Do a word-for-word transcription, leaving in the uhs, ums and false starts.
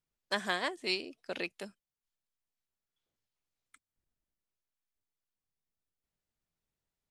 Ajá, sí, correcto.